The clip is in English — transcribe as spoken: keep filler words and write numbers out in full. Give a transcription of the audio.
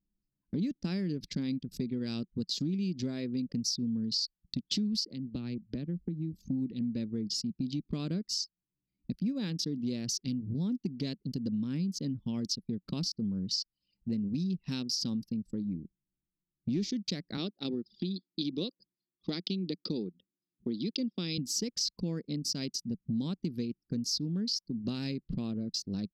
Are you tired of trying to figure out what's really driving consumers to choose and buy better-for-you food and beverage C P G products? If you answered yes and want to get into the minds and hearts of your customers, then we have something for you. You should check out our free ebook, Cracking the Code, where you can find six core insights that motivate consumers to buy products like